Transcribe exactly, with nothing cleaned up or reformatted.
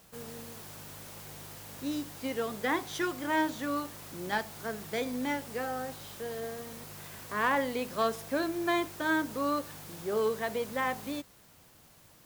Iturondacho Gringeau, notre belle-mère gauche. Elle est grosse comme un timbeau, y aura de la vie.